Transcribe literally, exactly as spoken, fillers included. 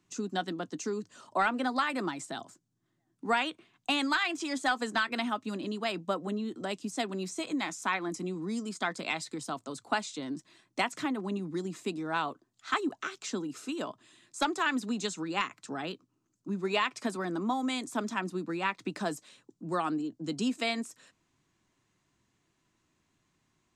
truth, nothing but the truth, or I'm going to lie to myself, right? And lying to yourself is not going to help you in any way. But when you, like you said, when you sit in that silence and you really start to ask yourself those questions, that's kind of when you really figure out how you actually feel. Sometimes we just react, right? We react because we're in the moment. Sometimes we react because we're on the, the defense.